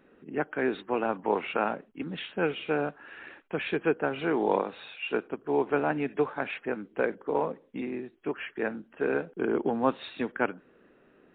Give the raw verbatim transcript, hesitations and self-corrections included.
jaka jest wola Boża i myślę, że to się wydarzyło, że to było wylanie Ducha Świętego i Duch Święty umocnił kardynała